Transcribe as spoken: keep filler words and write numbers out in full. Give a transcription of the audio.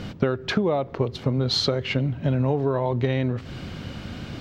There are two outputs from this section and an overall gain